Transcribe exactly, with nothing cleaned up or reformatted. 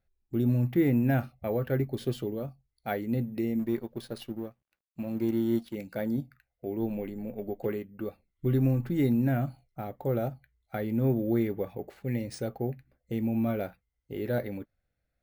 Buli muntu yenna awatali kusosolwa ayina eddembe okusasulwa mu ngeri y'ekyenkanyi olw'omulimu ogukoleddwa. Buli muntu yenna akola ayina obuweebwa okufuna ensako emumala era emu